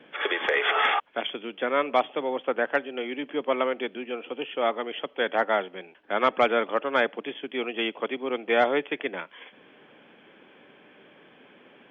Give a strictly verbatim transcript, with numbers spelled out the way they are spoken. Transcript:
রাষ্ট্রদূত জানান, বাস্তব অবস্থা দেখার জন্য ইউরোপীয় পার্লামেন্টের দুইজন সদস্য আগামী সপ্তাহে ঢাকা আসবেন। রানা প্লাজার ঘটনায় প্রতিশ্রুতি অনুযায়ী ক্ষতিপূরণ দেওয়া হয়েছে কিনা